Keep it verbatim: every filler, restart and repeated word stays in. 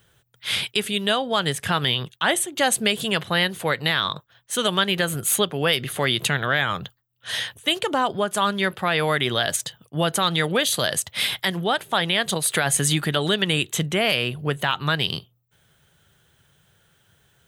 If you know one is coming, I suggest making a plan for it now, so the money doesn't slip away before you turn around. Think about what's on your priority list, what's on your wish list, and what financial stresses you could eliminate today with that money.